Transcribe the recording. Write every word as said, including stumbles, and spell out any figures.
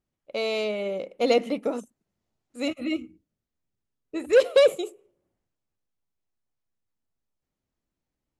Eh, eléctricos. Sí, sí. Sí.